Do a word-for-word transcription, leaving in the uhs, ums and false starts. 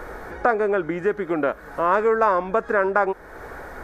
അംഗങ്ങൾ B J പിക്കുണ്ട്. ആകെയുള്ള അമ്പത്തിരണ്ട്